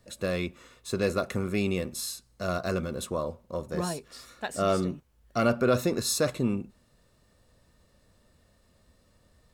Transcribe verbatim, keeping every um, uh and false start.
next day. So there's that convenience uh, element as well of this. Right, that's um, interesting. And I, but I think the second